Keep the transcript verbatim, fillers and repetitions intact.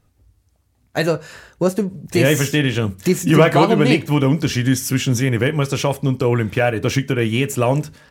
Also, weißt du, das, ja, ich verstehe dich schon. Das, ich habe gerade überlegt, nicht? Wo der Unterschied ist zwischen seinen Weltmeisterschaften und der Olympiade. Da schickt er jedes Land